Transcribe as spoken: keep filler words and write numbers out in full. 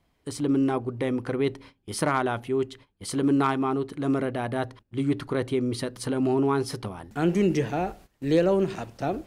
እስልምና ጉዳይ ምክር ቤት የሥራ ኃላፊዎች የእስልምና ሃይማኖት ለመረዳዳት ልዩ ትኩረት የሚሰጥ ስለመሆኑ አንስተዋል። አንዱን ድሃ ሌላውን ሀብታም